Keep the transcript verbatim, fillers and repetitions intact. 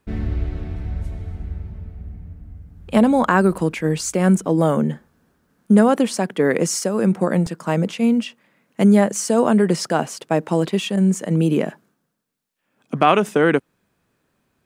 Animal agriculture stands alone. No other sector is so important to climate change, and yet so under-discussed by politicians and media. About a third of